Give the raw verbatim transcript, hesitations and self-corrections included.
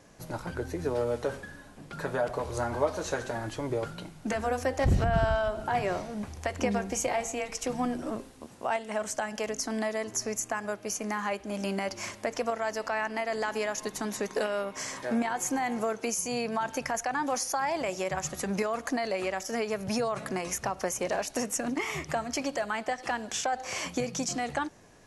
Նախագծիկ որովհետև քվեարկող զանգվածը չէր ճանաչում Բյորկին։ Դե որովհետև այո, պետք է որպեսզի այս երգչուհուն այլ հեռուստաընկերություններ էլ ցույց տան, որպեսզի նա հայտնի լիներ։ Պետք է որ ռադիոկայանները լավ երաժշտություն միացնեն, որպեսզի մարդիկ հասկանան, որ սա էլ է երաժշտություն, Բյորկն էլ է երաժշտություն եւ Բյորկն է իսկապես երաժշտություն։ Կամ չգիտեմ, այնտեղ կան շատ երգիչներ կան